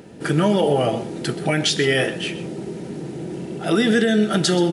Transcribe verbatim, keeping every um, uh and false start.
Canola oil to quench the edge. I leave it in until